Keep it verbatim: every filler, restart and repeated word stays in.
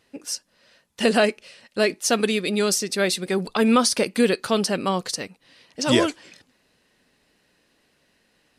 They're like, like somebody in your situation would go, I must get good at content marketing. It's like, yeah. well,